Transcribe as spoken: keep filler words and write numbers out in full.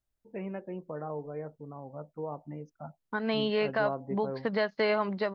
तो कहीं ना कहीं पढ़ा होगा या सुना होगा, तो आपने इसका हाँ नहीं, ये अ, का जवाब दे पाए बुक्स हो। जैसे हम जब